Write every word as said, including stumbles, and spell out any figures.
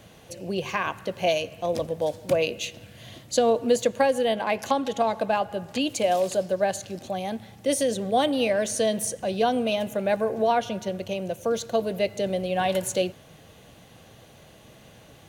We have to pay a livable wage. So, Mister President, I come to talk about the details of the rescue plan. This is one year since a young man from Everett, Washington became the first COVID victim in the United States.